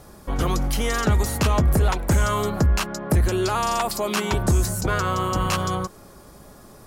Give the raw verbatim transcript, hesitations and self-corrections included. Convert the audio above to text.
I'm a king, I go stop till I'm crowned. Take a laugh for me to smile.